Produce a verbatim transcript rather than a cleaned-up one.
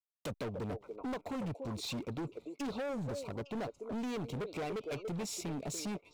ꯇꯧꯗꯅ ꯃꯈꯣꯏꯒꯤ ꯄꯨꯟꯁꯤ ꯑꯗꯨ ꯏꯍꯣꯡꯗ ꯁꯥꯒꯠꯇꯨꯅ ꯂꯦꯟꯈꯤꯕ ꯀ꯭ꯂꯥꯏꯃꯦꯠ ꯑꯦꯛꯇꯤꯚꯤꯁꯁꯤꯡ ꯑꯁꯤ